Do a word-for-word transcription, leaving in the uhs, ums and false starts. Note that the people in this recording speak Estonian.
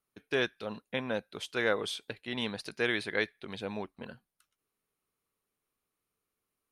Prioriteet on ennetustegevus ehk inimeste tervisekäitumise muutmine.